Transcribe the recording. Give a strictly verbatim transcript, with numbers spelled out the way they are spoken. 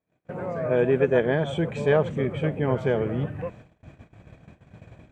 Euh, les vétérans, ceux qui servent, ceux qui ont servi.